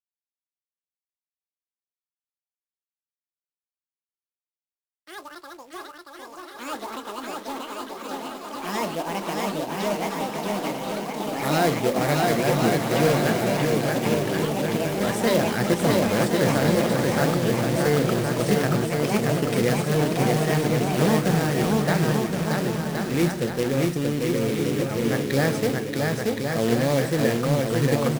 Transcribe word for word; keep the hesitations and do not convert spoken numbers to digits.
Listo, te doy una clase, una clase, a uno a veces le da como